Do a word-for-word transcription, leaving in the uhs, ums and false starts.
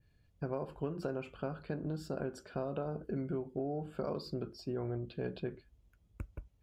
Er war aufgrund seiner Sprachkenntnisse als Kader im Büro für Außenbeziehungen tätig.